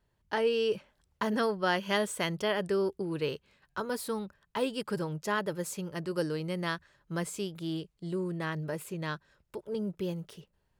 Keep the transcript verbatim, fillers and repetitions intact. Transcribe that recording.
ꯑꯩ ꯑꯅꯧꯕ health centre ꯑꯗꯨ ꯎꯔꯦ ꯑꯃꯁꯨꯡ ꯑꯩꯒꯤ ꯈꯨꯗꯣꯡꯆꯥꯗꯕꯁꯤꯡ ꯑꯗꯨꯒ ꯂꯣꯏꯅꯅ ꯃꯁꯤꯒꯤ ꯂꯨ ꯅꯥꯟꯕ ꯑꯁꯤꯅ ꯄꯨꯛꯅꯤꯡ ꯄꯦꯟꯈꯤ꯫